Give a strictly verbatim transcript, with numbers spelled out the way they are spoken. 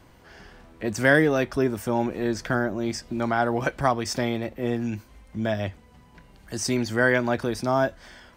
It's very likely the film is currently, no matter what, probably staying in May. It seems very unlikely it's not.